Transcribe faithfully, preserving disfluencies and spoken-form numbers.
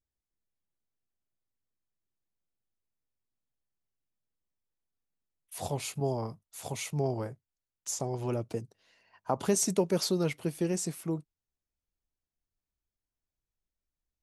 Franchement, hein, franchement, ouais. Ça en vaut la peine. Après, si ton personnage préféré, c'est Flo,